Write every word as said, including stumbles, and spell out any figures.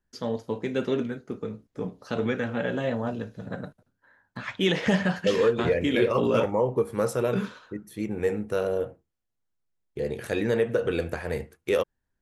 متفوقين ده تقول ان انتوا كنتوا خربانه؟ لا يا معلم، أنا هحكي لك. طب قول لي يعني هحكي ايه لك اكتر والله. موقف مثلا حسيت فيه ان انت، يعني خلينا نبدأ بالامتحانات، ايه